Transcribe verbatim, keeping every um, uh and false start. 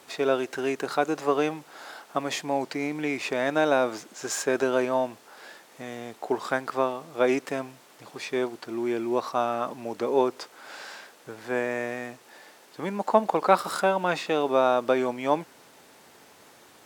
של הריטריט, אחד הדברים המשמעותיים להישען עליו זה סדר היום. כולכם כבר ראיתם, אני חושב, הוא תלוי על לוח המודעות, וזה מין מקום כל כך אחר מאשר ב- ביום יום.